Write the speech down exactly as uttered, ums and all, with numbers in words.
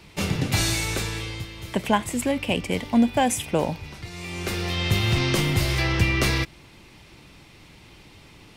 The flat is located on the first floor.